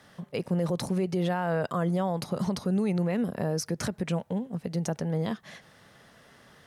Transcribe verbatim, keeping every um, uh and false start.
et qu'on ait retrouvé déjà euh, un lien entre, entre nous et nous-mêmes, euh, ce que très peu de gens ont, en fait, d'une certaine manière.